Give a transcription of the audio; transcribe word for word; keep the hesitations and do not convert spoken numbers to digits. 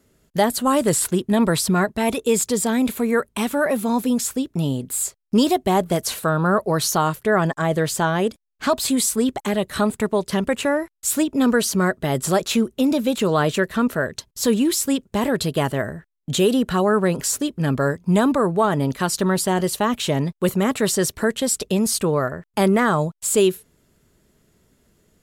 That's why the Sleep Number Smart Bed is designed for your ever-evolving sleep needs. Need a bed that's firmer or softer on either side? Helps you sleep at a comfortable temperature? Sleep Number Smart Beds let you individualize your comfort, so you sleep better together. J D Power ranks Sleep Number number one in customer satisfaction with mattresses purchased in-store. And now, save